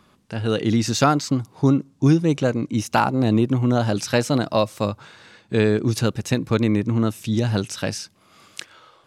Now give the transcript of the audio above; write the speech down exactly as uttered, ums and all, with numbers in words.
der hedder Elise Sørensen. Hun udvikler den i starten af nitten halvtredserne og får øh, udtaget patent på den i nitten fireoghalvtreds.